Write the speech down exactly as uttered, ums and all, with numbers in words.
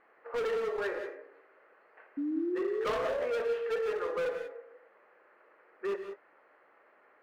putting away, there's going to be a stripping away. This